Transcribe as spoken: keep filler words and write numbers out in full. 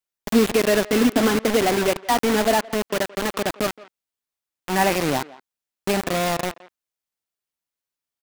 mis guerreros de luz, amantes de la libertad, un abrazo de corazón a corazón. Una alegría. Siempre